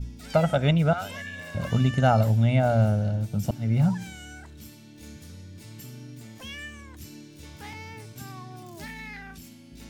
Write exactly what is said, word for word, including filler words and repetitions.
تعرف اغاني بقى يعني؟ قول لي كده على اغنيه تنصحني بيها.